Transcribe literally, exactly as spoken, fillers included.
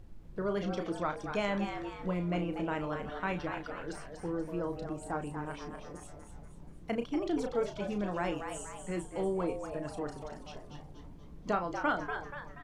The relationship was rocked again when many of the nine eleven hijackers were revealed to be Saudi nationals. And the kingdom's approach to human rights has always been a source of tension. Donald Trump